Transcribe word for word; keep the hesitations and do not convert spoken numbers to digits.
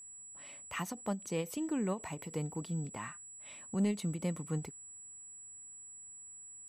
다섯 번째 싱글로 발표된 곡입니다. 오늘 준비된 부분 듣고